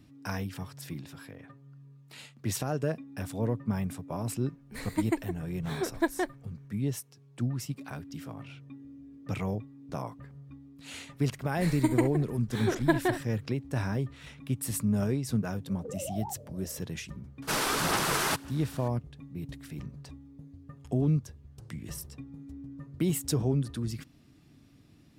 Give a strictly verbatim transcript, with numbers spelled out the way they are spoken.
einfach zu viel Verkehr. Birsfelden, eine Vorortgemeinde von Basel, probiert einen neuen Ansatz und büßt tausend Autofahrer pro Tag. Weil die Gemeinde ihre Bewohner unter dem Schleifverkehr gelitten haben, gibt es ein neues und automatisiertes Bussenregime. Die Fahrt wird gefilmt und büßt. Bis zu hunderttausend